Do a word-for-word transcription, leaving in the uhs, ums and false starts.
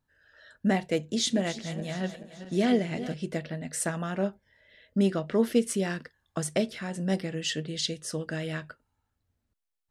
Mert egy ismeretlen nyelv jel lehet a hitetlenek számára, míg a proféciák az egyház megerősödését szolgálják.